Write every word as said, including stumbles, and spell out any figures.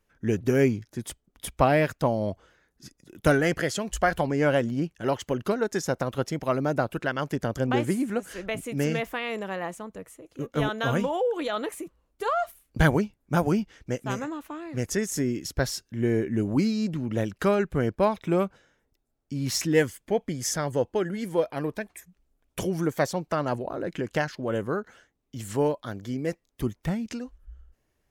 le deuil. Tu, tu perds ton... Tu as l'impression que tu perds ton meilleur allié, alors que c'est pas le cas. Là, ça t'entretient probablement dans toute la merde que tu es en train ben, de vivre. Là. C'est, ben, c'est mais... tu mets fin à une relation toxique. Là. Puis en euh, amour, il oui. y en a que c'est tough. Ben oui, ben oui. Mais, c'est mais, la même affaire. Mais tu sais, c'est, c'est parce que le, le weed ou l'alcool, peu importe, là, il se lève pas puis il s'en va pas. Lui, il va, en autant que tu trouves la façon de t'en avoir, là, avec le cash ou whatever, il va, entre guillemets, tout le temps, là.